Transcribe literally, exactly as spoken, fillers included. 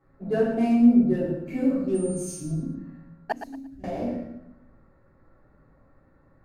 domaine de curiosité,